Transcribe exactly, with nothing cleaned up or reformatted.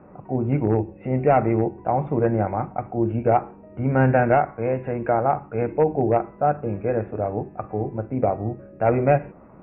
အကူကြီးကိုရှင်းပြပေးဖို့တောင်းဆိုတဲ့နေရာမှာအကူကြီးကဒီမန်တန်ကဘယ်အချိန်ကာလဘယ်ပုံကူကစတင်ခဲ့တယ်ဆိုတာကိုအကူမသိပါဘူးဒါပေမဲ့